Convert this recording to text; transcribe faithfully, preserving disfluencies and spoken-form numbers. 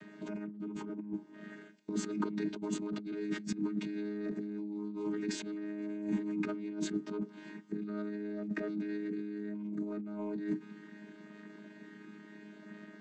Soy contento por su materialización porque hubo elecciones en camino, ¿cierto? En la de alcalde, gobernador.